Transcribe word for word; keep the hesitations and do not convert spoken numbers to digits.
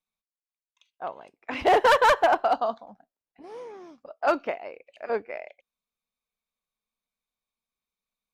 Oh my god. Oh my. Okay, okay.